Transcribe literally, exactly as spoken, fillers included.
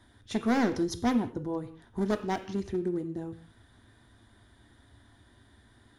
She growled and sprang at the boy, who leapt lightly through the window.